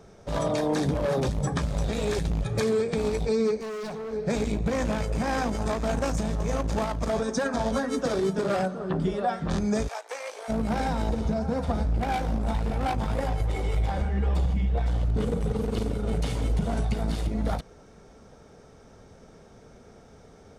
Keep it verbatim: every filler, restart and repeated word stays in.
Hey, ven acá, no perdas el tiempo, aprovecha el momento y tranquila. Déjate llevar, échate pa' acá, abre la marea y hazlo gira. Tranquila.